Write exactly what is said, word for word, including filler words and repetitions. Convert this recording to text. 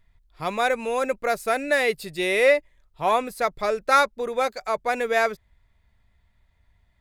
हमर मोन प्रसन्न अछि जे हम सफलतापूर्वक अपन व्यवसाय।